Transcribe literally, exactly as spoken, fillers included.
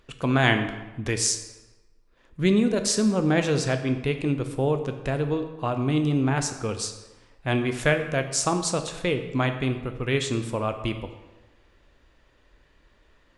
to command this. We knew that similar measures had been taken before the terrible Armenian massacres, and we felt that some such fate might be in preparation for our people.